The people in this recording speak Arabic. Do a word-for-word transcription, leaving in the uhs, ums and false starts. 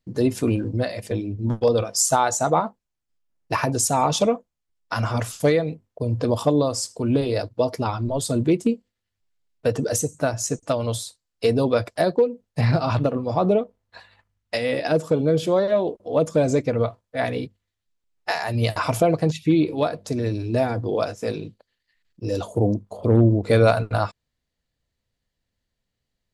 دي في الم... في المبادرة الساعة سبعة لحد الساعة عشرة. أنا حرفيا كنت بخلص كلية بطلع عم أوصل بيتي بتبقى ستة ستة ونص، يا دوبك آكل أحضر المحاضرة، آه، أدخل أنام شوية و- وأدخل أذاكر بقى يعني. يعني حرفيا ما كانش فيه وقت للعب ووقت ال- للخروج خروج وكده. أنا